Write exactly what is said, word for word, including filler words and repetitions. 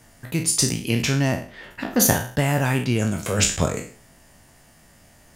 gets to the internet, that was a bad idea in the first place.